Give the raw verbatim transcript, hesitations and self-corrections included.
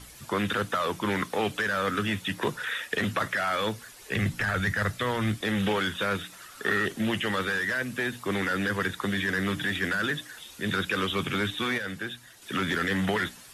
contratado con un operador logístico, empacado en cajas de cartón, en bolsas eh, mucho más elegantes, con unas mejores condiciones nutricionales, mientras que a los otros estudiantes se los dieron en bolsas